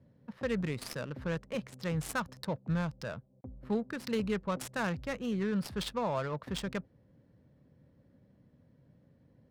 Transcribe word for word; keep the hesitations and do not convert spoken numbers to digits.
för i Bryssel för ett extrainsatt toppmöte. Fokus ligger på att stärka E U:s försvar och försöka